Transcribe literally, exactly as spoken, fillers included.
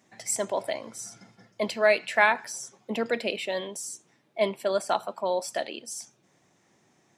to simple things, and to write tracts, interpretations, and philosophical studies.